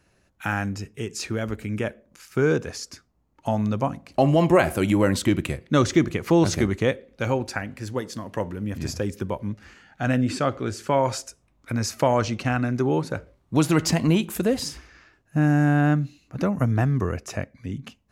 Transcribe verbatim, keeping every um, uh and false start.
and it's whoever can get furthest on the bike. On one breath, or are you wearing scuba kit? No, scuba kit, full okay. scuba kit, the whole tank, because weight's not a problem. You have yeah. to stay to the bottom. And then you cycle as fast and as far as you can underwater. Was there a technique for this? Um, I don't remember a technique.